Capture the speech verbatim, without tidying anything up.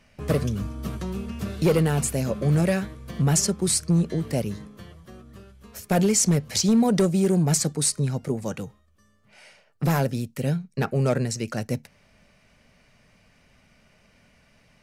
První. jedenáctého února masopustní úterý. Vpadli jsme přímo do víru masopustního průvodu. Vál vítr, na únor nezvykle tep.